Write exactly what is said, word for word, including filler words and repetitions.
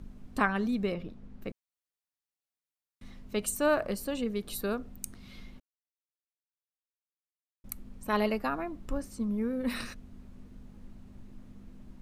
t'en libérer. Fait que, fait que ça, ça j'ai vécu ça. Ça allait quand même pas si mieux.